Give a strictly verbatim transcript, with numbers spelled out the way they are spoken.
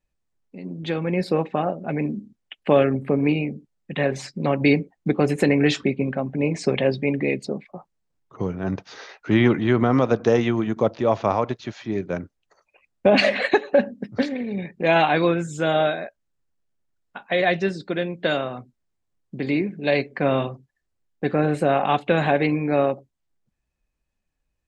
In Germany so far, I mean, for for me, it has not been because it's an English-speaking company, so it has been great so far. Cool. And you you remember the day you you got the offer? How did you feel then? Yeah, I was. Uh, I I just couldn't uh, believe, like, uh, because uh, after having uh,